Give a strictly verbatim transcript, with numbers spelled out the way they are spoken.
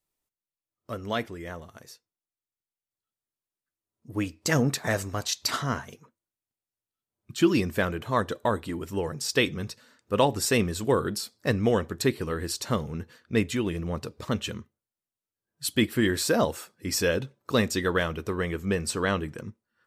Unlikely allies. We don't have much time. Julian found it hard to argue with Lauren's statement, but all the same his words, and more in particular his tone, made Julian want to punch him. Speak for yourself, he said, glancing around at the ring of men surrounding them.